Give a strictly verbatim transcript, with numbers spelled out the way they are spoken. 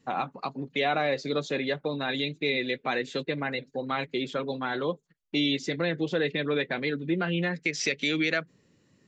a, a putear, a decir groserías con alguien que le pareció que manejó mal, que hizo algo malo. Y siempre me puso el ejemplo de Camilo. ¿Tú te imaginas que si aquí hubiera